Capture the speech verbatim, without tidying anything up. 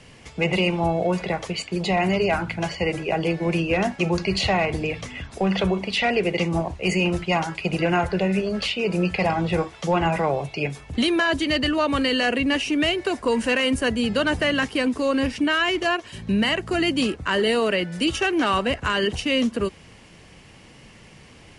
Vedremo oltre a questi generi anche una serie di allegorie, di Botticelli. Oltre a Botticelli vedremo esempi anche di Leonardo da Vinci e di Michelangelo Buonarroti. L'immagine dell'uomo nel Rinascimento, conferenza di Donatella Chiancone Schneider, mercoledì alle ore diciannove al centro